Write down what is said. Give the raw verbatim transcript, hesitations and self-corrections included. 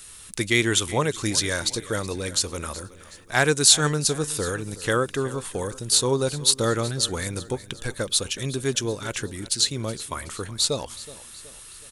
The gaiters of one ecclesiastic round the legs of another, added the sermons of a third and the character of a fourth, and so let him start on his way in the book to pick up such individual attributes as he might find for himself.